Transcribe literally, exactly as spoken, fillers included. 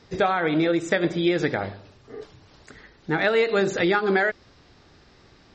diary nearly seventy years ago. Now, Eliot was a young American